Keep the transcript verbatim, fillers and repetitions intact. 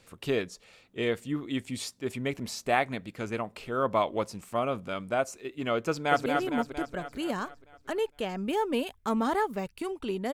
for kids. If you if you if you make them stagnant because they don't care about what's in front of them, that's you know it doesn't matter. પ્રક્રિયા અને કેમ્બિયમે અમારા vacuum cleaner